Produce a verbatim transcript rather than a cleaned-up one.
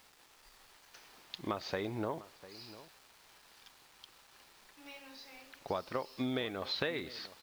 Más seis, ¿no? Menos seis. cuatro menos seis.